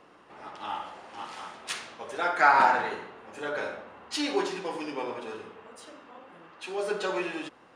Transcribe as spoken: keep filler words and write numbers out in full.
Ah ah ah. Otira kare. Otira kare. Chi go chi pa funi baba chojo. Chi was a chago.